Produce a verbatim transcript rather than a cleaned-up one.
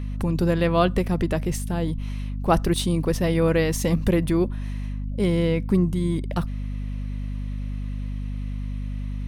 appunto delle volte capita che stai quattro, cinque, sei ore sempre giù, e quindi